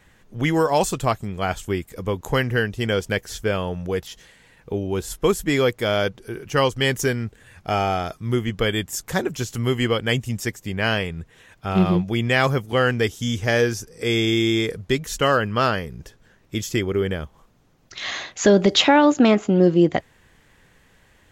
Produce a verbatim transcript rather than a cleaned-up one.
We were also talking last week about Quentin Tarantino's next film, which was supposed to be like a Charles Manson uh, movie, but it's kind of just a movie about nineteen sixty-nine. Um, mm-hmm. We now have learned that he has a big star in mind. H T, what do we know? So the Charles Manson movie that